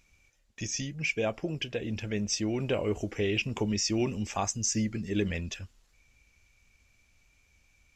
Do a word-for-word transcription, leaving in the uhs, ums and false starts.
Die sieben Schwerpunkte der Intervention der Europäischen Kommission umfassen sieben Elemente.